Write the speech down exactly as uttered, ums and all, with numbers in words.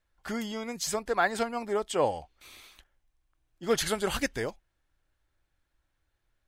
그 이유는 지선 때 많이 설명드렸죠. 이걸 직선제로 하겠대요?